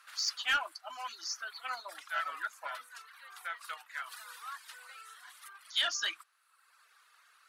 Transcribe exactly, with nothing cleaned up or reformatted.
Just count. I'm on the steps. I don't know what's no, no, your fault. Steps don't count. Yes, they